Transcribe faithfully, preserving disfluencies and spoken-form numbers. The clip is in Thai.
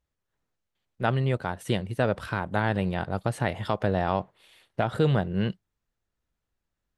แล้วมันมีโอกาสเสี่ยงที่จะแบบขาดได้อะไรเงี้ยแล้วก็ใส่ให้เขาไปแล้วแล้วคือเหมือน